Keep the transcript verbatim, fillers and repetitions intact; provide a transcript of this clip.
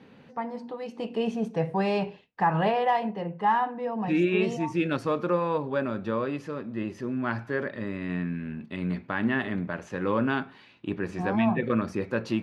España estuviste y qué hiciste? ¿Fue carrera, intercambio, Sí, maestría? sí, sí, nosotros, bueno, yo hizo- yo hice un máster en, en España, en Barcelona, y precisamente Ah, conocí a esta chica.